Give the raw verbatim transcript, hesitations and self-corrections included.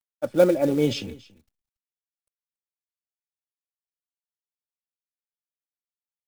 افلام الانيميشن.